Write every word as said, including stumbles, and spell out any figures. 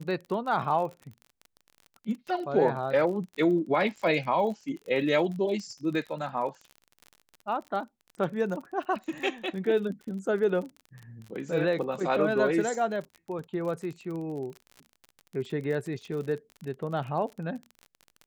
Detona Ralph. Então, Falei pô, errado. é o, é o Wi-Fi Ralph, ele é o dois do Detona Ralph. Ah, tá. Sabia não. Nunca, não, não sabia não. Pois Mas é, é lançaram então, o dois. Deve ser legal, né? Porque eu assisti o... Eu cheguei a assistir o Det- Detona Ralph, né?